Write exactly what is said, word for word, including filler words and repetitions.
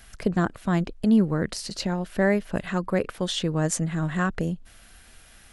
could not find any words to tell Fairyfoot how grateful she was and how happy.